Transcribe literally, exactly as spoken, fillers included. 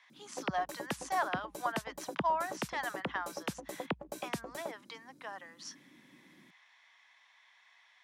He slept in the cellar of one of its poorest tenement houses and lived in the gutters.